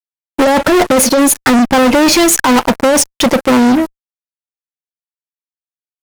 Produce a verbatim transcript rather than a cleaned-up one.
Local residents and politicians are opposed to the plan.